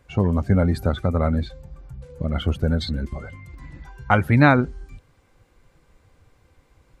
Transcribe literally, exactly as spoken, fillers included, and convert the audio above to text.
son los nacionalistas catalanes para sostenerse en el poder. Al final,